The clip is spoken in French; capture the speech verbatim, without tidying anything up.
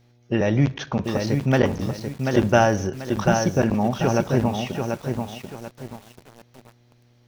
La lutte contre la cette lutte maladie, contre cette maladie se base, se base principalement sur la prévention. Sur la prévention.